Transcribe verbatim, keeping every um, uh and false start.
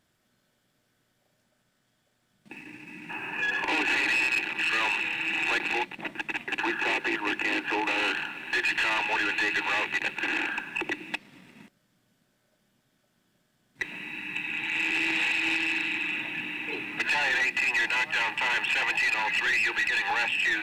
We copied, we're canceled. Uh, Digicom won't even take a route yet. Battalion eighteen, your knockdown time seventeen oh three. You'll be getting rescued